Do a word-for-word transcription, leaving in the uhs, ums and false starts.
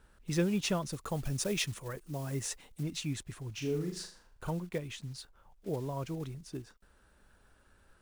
His only chance of compensation for it lies in its use before juries, congregations, or large audiences.